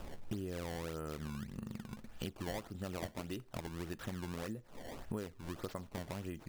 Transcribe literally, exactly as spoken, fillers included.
Et, euh, et puis voilà, je vous dis un verra point D avec vos étrennes de Noël. Ouais, j'ai soixante-cinq ans, j'ai